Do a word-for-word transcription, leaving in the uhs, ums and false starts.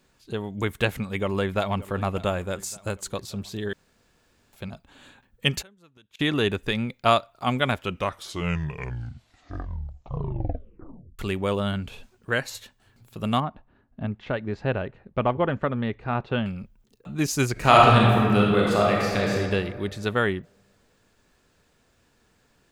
We've definitely got to leave that one for another day. That's that's got some serious in it. In terms of the cheerleader thing, uh, I'm going to have to duck soon. Um, hopefully well-earned rest for the night and shake this headache. But I've got in front of me a cartoon. This is a cartoon from the website X K C D, which is a very